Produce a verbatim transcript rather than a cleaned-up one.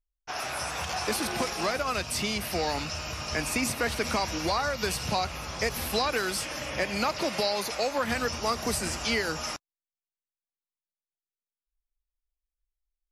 This was put right on a tee for him. And see Svechnikov wire this puck. It flutters. It knuckleballs over Henrik Lundqvist's ear.